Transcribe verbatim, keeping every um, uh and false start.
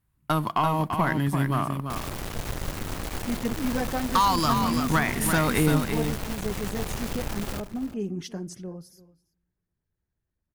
of all, all partners, all partners involved. involved. All of them, right. right. So if... Diese gesetzliche Anordnung gegenstandslos.